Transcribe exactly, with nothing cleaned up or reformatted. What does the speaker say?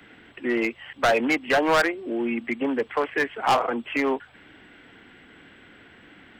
The, by mid-January, we begin the process up until